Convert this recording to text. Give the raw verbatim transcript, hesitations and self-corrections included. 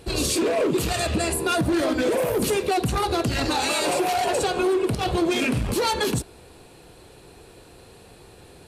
You better bless my realness. Take your tongue up in my ass. You better show me who you fucking with. Run the